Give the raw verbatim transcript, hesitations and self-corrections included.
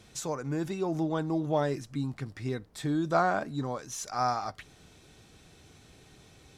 sort of movie, although I know why it's being compared to that. You know, it's uh, a